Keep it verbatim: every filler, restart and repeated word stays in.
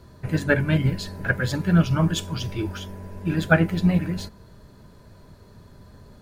Les varetes vermelles representen els nombres positius i les varetes negres